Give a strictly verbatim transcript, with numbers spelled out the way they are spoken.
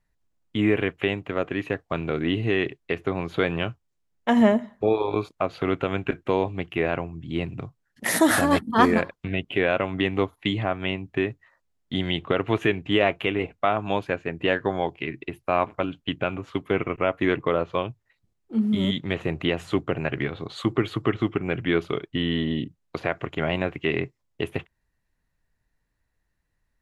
Y de repente, Patricia, cuando dije esto es un sueño, Ajá. todos, absolutamente todos me quedaron viendo. O sea, me, queda- me quedaron viendo fijamente y mi cuerpo sentía aquel espasmo, o sea, sentía como que estaba palpitando súper rápido el corazón Ujú. y me sentía súper nervioso, súper, súper, súper nervioso. Y, o sea, porque imagínate que este